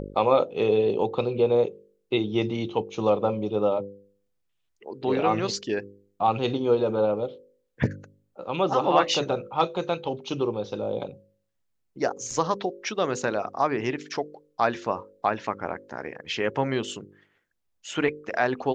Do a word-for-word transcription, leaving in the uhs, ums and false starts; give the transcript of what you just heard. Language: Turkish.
Ama e, Okan'ın gene e, yediği topçulardan biri daha. E, Doyuramıyoruz Ange- ki. Angelinho ile beraber. Ama Ama Zaha bak şimdi. hakikaten hakikaten topçudur mesela yani. Ya Zaha topçu da mesela abi herif çok alfa. Alfa karakter yani. Şey yapamıyorsun. Sürekli el kol